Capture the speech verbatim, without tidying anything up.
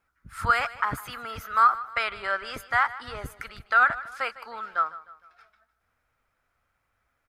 Fue asimismo periodista y escritor fecundo.